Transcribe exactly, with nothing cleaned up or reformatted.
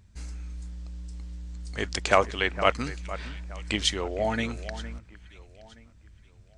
Hit the calculate button. It gives you a warning.